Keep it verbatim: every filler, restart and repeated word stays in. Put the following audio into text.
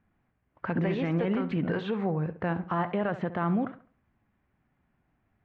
Когда движение есть это либидо. Живое, да. А эрос – это амур?